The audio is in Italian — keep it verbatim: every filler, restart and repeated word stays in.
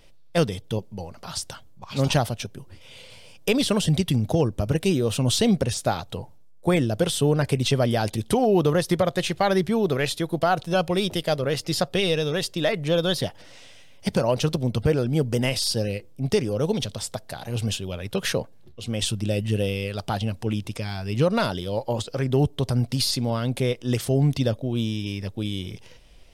E ho detto, buona, basta, basta, non ce la faccio più. E mi sono sentito in colpa, perché io sono sempre stato quella persona che diceva agli altri: tu dovresti partecipare di più, dovresti occuparti della politica, dovresti sapere, dovresti leggere, dovresti... E però a un certo punto, per il mio benessere interiore, ho cominciato a staccare, ho smesso di guardare i talk show, ho smesso di leggere la pagina politica dei giornali, ho, ho ridotto tantissimo anche le fonti da cui, da cui